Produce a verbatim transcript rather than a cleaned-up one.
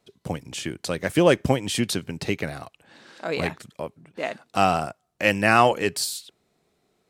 point and shoots. Like I feel like point and shoots have been taken out. Oh yeah, like, dead. Uh, and now it's